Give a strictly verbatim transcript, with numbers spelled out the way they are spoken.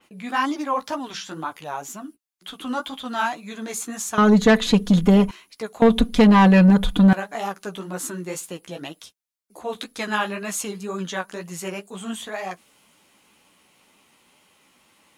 güvenli bir ortam oluşturmak lazım. Tutuna tutuna yürümesini sağlayacak şekilde işte koltuk kenarlarına tutunarak ayakta durmasını desteklemek, koltuk kenarlarına sevdiği oyuncakları dizerek uzun süre ayak